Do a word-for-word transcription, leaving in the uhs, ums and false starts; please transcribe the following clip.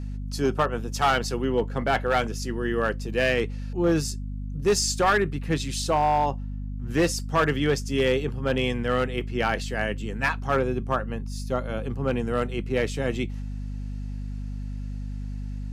to the department at the time, so we will come back around to see where you are today. Was this started because you saw this part of U S D A implementing their own A P I strategy, and that part of the department start, uh, implementing their own A P I strategy?